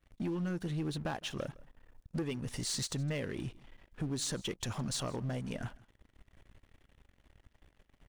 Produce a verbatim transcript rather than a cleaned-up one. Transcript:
you will know that he was a bachelor, living with his sister Mary, who was subject to homicidal mania.